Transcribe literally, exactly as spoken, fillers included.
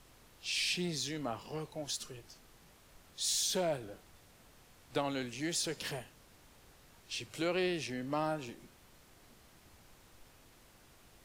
Jésus m'a reconstruite, seule, dans le lieu secret. J'ai pleuré, j'ai eu mal, j'ai...